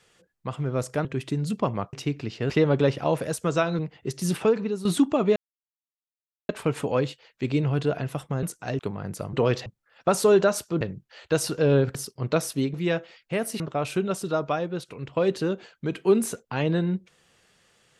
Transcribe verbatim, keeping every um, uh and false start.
Machen wir was ganz durch den Supermarkt tägliches. Klären wir gleich auf. Erstmal sagen, ist diese Folge wieder so super wertvoll für euch? Wir gehen heute einfach mal ins Alt gemeinsam deuten. Was soll das bedeuten? Das, äh, und deswegen wir herzlich, Sandra, schön, dass du dabei bist und heute mit uns einen